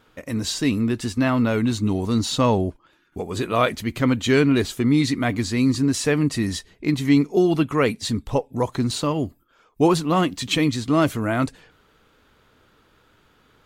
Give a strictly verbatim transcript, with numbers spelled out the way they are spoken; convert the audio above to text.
in the scene that is now known as Northern Soul. What was it like to become a journalist for music magazines in the seventies, interviewing all the greats in pop, rock and soul? What was it like to change his life around